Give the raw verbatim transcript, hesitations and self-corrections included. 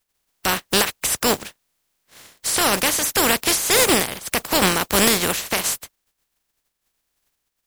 lackskor. Sagas stora kusiner ska komma på nyårsfest.